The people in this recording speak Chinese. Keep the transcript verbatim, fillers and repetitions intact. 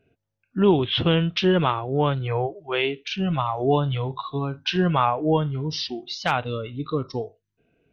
鹿村芝麻蜗牛为芝麻蜗牛科芝麻蜗牛属下的一个种。